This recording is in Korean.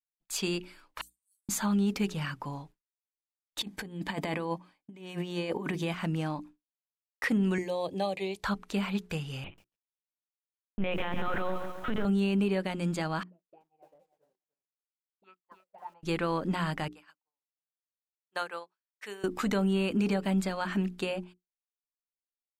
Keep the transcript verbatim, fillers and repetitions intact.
같이 성이 되게 하고 깊은 바다로 내 위에 오르게 하며 큰 물로 너를 덮게 할 때에 내가 너로 구덩이에 내려가는 자와 옛사람에게로 나아가게 하고 너로 그 구덩이에 내려간 자와 함께